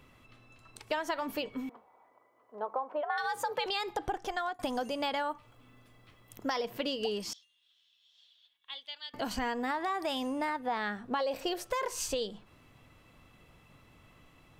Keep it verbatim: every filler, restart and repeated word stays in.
Vamos a confirmar. No confirmamos un pimiento porque no tengo dinero. Vale, frigis. Alternativa. O sea, nada de nada. Vale, hipster sí.